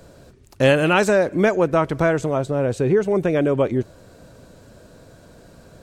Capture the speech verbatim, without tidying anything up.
And, and as I met with Doctor Patterson last night, I said, here's one thing I know about your